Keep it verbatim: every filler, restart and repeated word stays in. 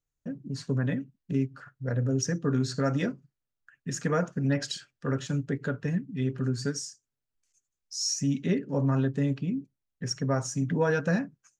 इसको मैंने एक वेरिएबल से प्रोड्यूस करा दिया। इसके बाद फिर नेक्स्ट प्रोडक्शन पिक करते हैं, ए प्रोड्यूसेस सी ए, और मान लेते हैं कि इसके बाद सी टू आ जाता है।